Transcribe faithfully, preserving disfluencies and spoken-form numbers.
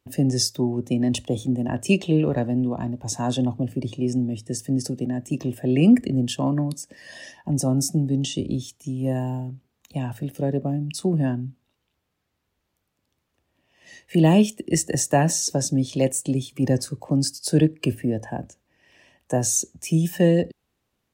findest du den entsprechenden Artikel, oder wenn du eine Passage nochmal für dich lesen möchtest, findest du den Artikel verlinkt in den Shownotes. Ansonsten wünsche ich dir ja, viel Freude beim Zuhören. Vielleicht ist es das, was mich letztlich wieder zur Kunst zurückgeführt hat. Das tiefe